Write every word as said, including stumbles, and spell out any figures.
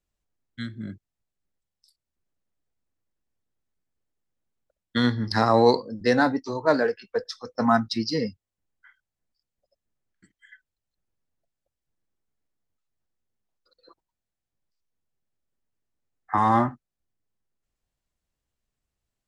हम्म हम्म हम्म, हाँ वो देना भी तो होगा लड़की पक्ष को तमाम चीजें। हाँ